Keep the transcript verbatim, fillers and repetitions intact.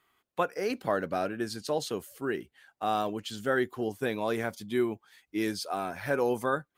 But a part about it is it's also free, uh, which is a very cool thing. All you have to do is uh, head over